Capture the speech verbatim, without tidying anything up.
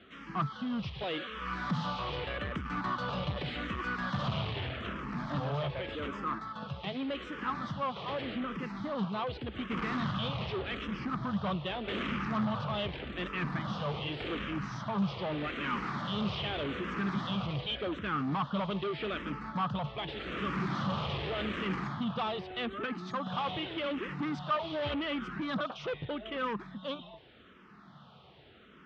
a huge plate. And he makes it out as well. How did he not get killed? Now he's going to peek again, and Angel actually should have already gone down. Then he peeks one more time, and F X O is looking so strong right now. In shadows, it's going to be Angel. He goes down. Markelov and Dusha-Leffen. Markelov flashes himself with his smoke, runs in. He dies. F X O can't be killed. He's got one H P and a triple kill.